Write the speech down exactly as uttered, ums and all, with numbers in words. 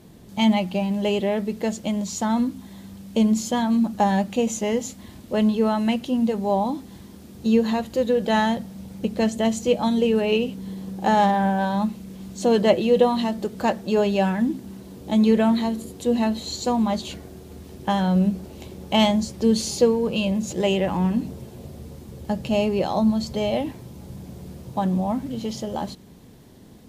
and again later, because in some in some uh, cases when you are making the wall, you have to do that because that's the only way, uh, so that you don't have to cut your yarn and you don't have to have so much um, ends to sew in later on. Okay, we're almost there. One more. This is the last.